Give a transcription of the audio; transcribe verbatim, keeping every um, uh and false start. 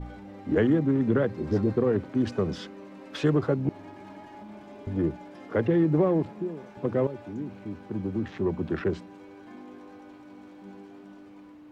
Я еду играть за Детройт Пистонс все выходные, хотя едва успел паковать вещи из предыдущего путешествия.